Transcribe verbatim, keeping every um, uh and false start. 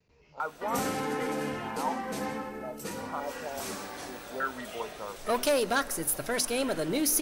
I want to say now that this podcast is where we voice our opinion. Okay, Bucks, it's the first game of the new season.